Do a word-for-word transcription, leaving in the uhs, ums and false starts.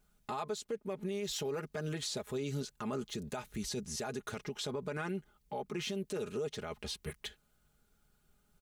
آبس پٮ۪ٹھ مبنی سولر پینلٕچ صفٲیی ہٕنٛز عمل چھِ دہ فیصد زیادٕ خرچُک سبب بنان آپریشن تہٕ رٲچھ راوٹس پٮ۪ٹھ۔